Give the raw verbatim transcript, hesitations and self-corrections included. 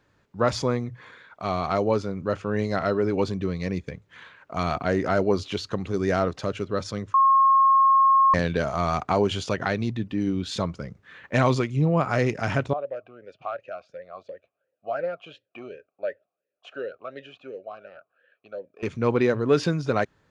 wrestling. Uh, I wasn't refereeing. I really wasn't doing anything. Uh, I, I was just completely out of touch with wrestling. And uh, I was just like, I need to do something. And I was like, you know what? I, I had thought about doing this podcast thing. I was like, why not just do it? Like, screw it. Let me just do it. Why not? You know, if nobody ever listens, then I